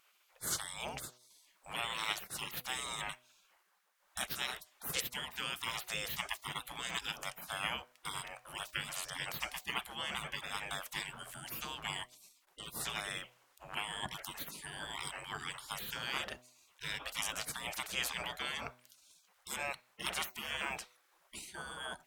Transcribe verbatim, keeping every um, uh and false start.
framed, whereas fifteen, it's a historical as the sympathetic one of the crow, and reference the unsympathetic one, and the end of the reversal, where it's like war against her and war on his side, uh, because of the times that he has undergone. And I just found her